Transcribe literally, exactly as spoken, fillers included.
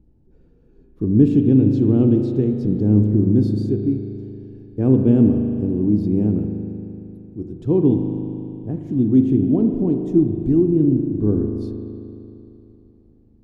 From Michigan and surrounding states and down through Mississippi, Alabama, and Louisiana, with the total actually reaching one point two billion birds.